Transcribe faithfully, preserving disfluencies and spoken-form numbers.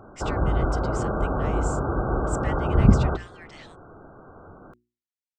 extra minute to do something nice, spending an extra dollar to help.